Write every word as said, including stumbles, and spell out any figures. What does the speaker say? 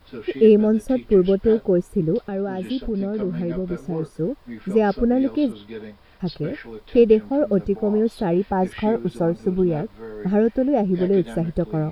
এই মঞ্চত পূৰ্বতেও কৈছিলোঁ আৰু আজি পুনৰ দোহাৰিব বিচাৰিছোঁ যে আপোনালোকে থাকে সেই দেশৰ অতি কমেও চাৰি পাঁচ ঘৰ ওচৰ চুবুৰীয়াক ভাৰতলৈ আহিবলৈ উৎসাহিত কৰক।